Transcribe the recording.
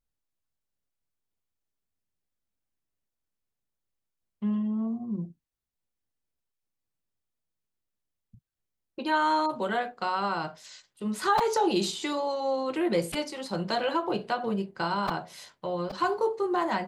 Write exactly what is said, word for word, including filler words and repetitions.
음, 그냥 뭐랄까, 좀 사회적 이슈를 메시지로 전달을 하고 있다 보니까, 어, 한국뿐만